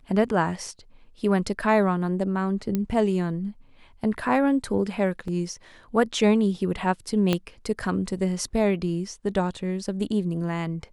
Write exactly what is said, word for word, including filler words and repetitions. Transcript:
And at last he went to Chiron on the mountain Pelion, and Chiron told Heracles what journey he would have to make to come to the Hesperides, the daughters of the evening land.